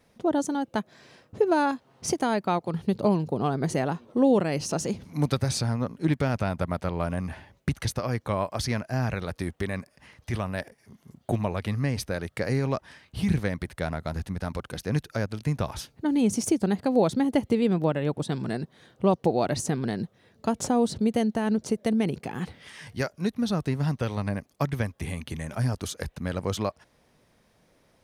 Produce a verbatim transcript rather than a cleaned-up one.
Voidaan sanoa, että hyvää sitä aikaa, kun nyt on, kun olemme siellä luureissasi. Mutta tässähän on ylipäätään tämä tällainen pitkästä aikaa asian äärellä tyyppinen tilanne kummallakin meistä. Eli ei olla hirveän pitkään aikaan tehty mitään podcastia. Nyt ajateltiin taas. No niin, siis siitä on ehkä vuosi. Mehän tehtiin viime vuoden joku semmoinen loppuvuodessa semmoinen katsaus, miten tämä nyt sitten menikään. Ja nyt me saatiin vähän tällainen adventtihenkinen ajatus, että meillä voisi olla